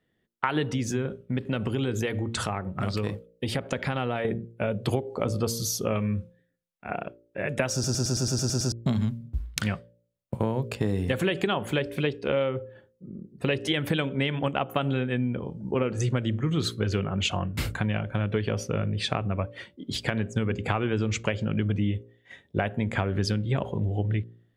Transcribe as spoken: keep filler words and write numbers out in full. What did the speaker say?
alle diese mit einer Brille sehr gut tragen. Also okay. ich habe da keinerlei äh, Druck, also das ist ähm, äh, das ist, ist, ist, ist, ist, ist, ist. Mhm. Ja. Okay. Ja, vielleicht genau, vielleicht, vielleicht, äh, vielleicht die Empfehlung nehmen und abwandeln in oder sich mal die Bluetooth-Version anschauen. Kann ja, kann ja durchaus äh, nicht schaden, aber ich kann jetzt nur über die Kabelversion sprechen und über die Lightning-Kabelversion, die ja auch irgendwo rumliegt.